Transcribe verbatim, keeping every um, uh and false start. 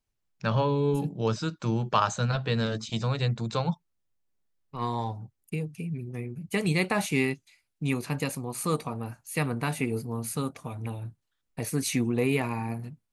然后是我是读巴生那边的其中一间读中哦。哦，OK OK，明白明白。这样你在大学，你有参加什么社团吗？厦门大学有什么社团啊？还是球类啊？